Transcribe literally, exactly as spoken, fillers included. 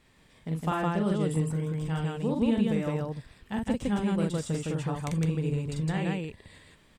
and five villages in Greene County will be unveiled at the County Legislature Health Committee meeting tonight.